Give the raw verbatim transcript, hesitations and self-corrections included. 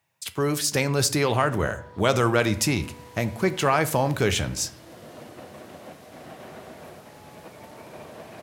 Proof stainless steel hardware, weather-ready teak, and quick-dry foam cushions.